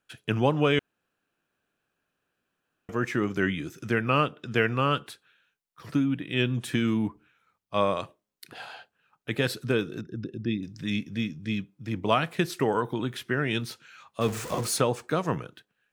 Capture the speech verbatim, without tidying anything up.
in one way, by virtue of their youth. They're not, they're not clued into, uh, I guess, the, the, the, the, the, the Black historical experience of, of self-government.